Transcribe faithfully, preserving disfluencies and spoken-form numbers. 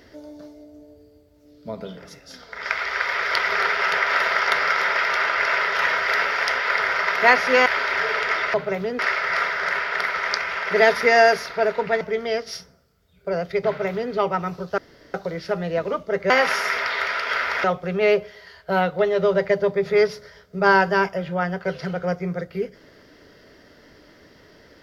Moltes gràcies. Gràcies. Gràcies per acompanyar primers, però de fet el premi ens el vam emportar a Corissa Media Group, perquè el primer guanyador d'aquest O P Fest va anar a Joana, que em sembla que la tinc per aquí.